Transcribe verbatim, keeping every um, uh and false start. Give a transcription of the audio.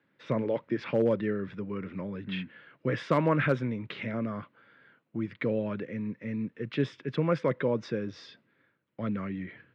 unlock this whole idea of the word of knowledge, mm. where someone has an encounter with God, and, and it just, it's almost like God says, I know you.